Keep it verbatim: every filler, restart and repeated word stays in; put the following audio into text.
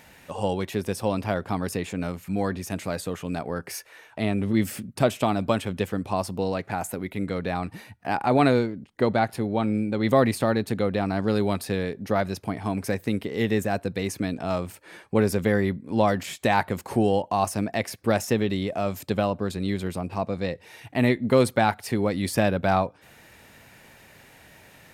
whole, which is this whole entire conversation of more decentralized social networks. And we've touched on a bunch of different possible like paths that we can go down. I want to go back to one that we've already started to go down. I really want to drive this point home because I think it is at the basement of what is a very large stack of cool, awesome expressivity of developers and users on top of it. And it goes back to what you said about